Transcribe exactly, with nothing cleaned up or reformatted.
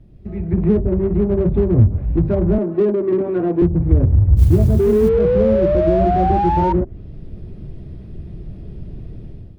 Ведь бюджетом единого сумму и создав более миллиона рабочих мест. Я хочу поговорить о этой программе.